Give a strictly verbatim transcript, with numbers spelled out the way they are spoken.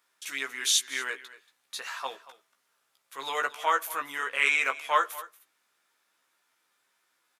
ministry of your Spirit to help. For Lord, apart from your aid, apart